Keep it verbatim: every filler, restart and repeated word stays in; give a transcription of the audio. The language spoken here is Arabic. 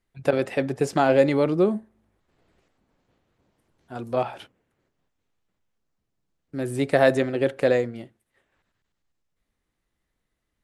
انت بتحب تسمع اغاني برضو؟ على البحر. مزيكا هادية من غير كلام يعني.